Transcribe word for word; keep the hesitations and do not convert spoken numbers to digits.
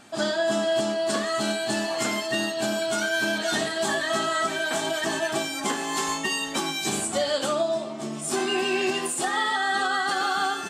Just an old sweet song